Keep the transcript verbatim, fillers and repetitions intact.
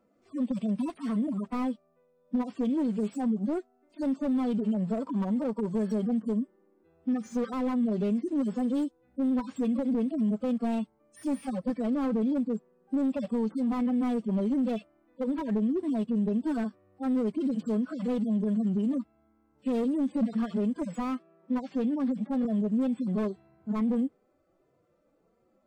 Không thể thành thép hắn một tay. Ngã phiến lùi về sau một bước, chân không may bị mảnh vỡ của món đồ cổ vừa rồi đâm trúng. Mặc dù A Long ngồi đến rất nhiều danh y, nhưng ngã phiến vẫn biến thành một tên què, xui xẻo cứ kéo nhau đến liên tục. Nhưng kẻ thù trong ba năm nay của mấy huynh đệ cũng vào đúng lúc này tìm đến thờ, con người quyết định trốn khỏi đây bằng đường hầm bí mật. Thế nhưng khi bọn họ đến cửa ra, ngã phiến mang hận không lòng đột nhiên phản bội, bán đứng.